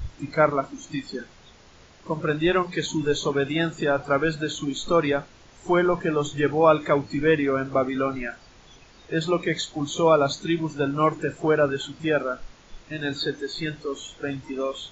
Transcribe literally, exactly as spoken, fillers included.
practicar la justicia. Comprendieron que su desobediencia a través de su historia fue lo que los llevó al cautiverio en Babilonia. Es lo que expulsó a las tribus del norte fuera de su tierra en el setecientos veintidós.